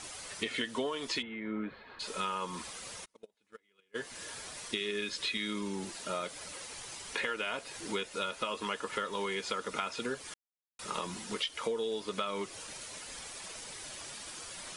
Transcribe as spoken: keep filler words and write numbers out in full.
if you're going to use um, a voltage regulator, is to uh, pair that with a one thousand microfarad low A S R capacitor, um, which totals about